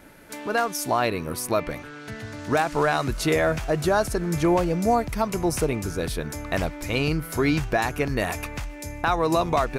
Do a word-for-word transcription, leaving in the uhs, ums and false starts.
without sliding or slipping. Wrap around the chair, adjust and enjoy a more comfortable sitting position and a pain-free back and neck. Our lumbar